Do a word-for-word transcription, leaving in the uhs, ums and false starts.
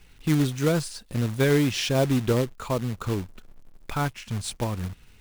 He was dressed in a very shabby dark cotton coat, patched and spotted.